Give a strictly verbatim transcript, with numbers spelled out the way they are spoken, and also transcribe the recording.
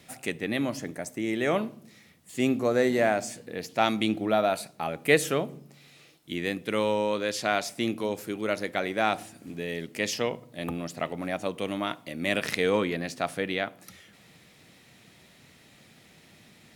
que tenemos en Castilla y León. Cinco de ellas están vinculadas al queso y dentro de esas cinco figuras de calidad del queso en nuestra comunidad autónoma emerge hoy en esta feria